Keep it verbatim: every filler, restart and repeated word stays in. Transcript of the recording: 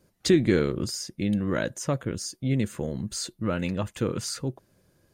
Two girls in red soccer uniforms running after a soccer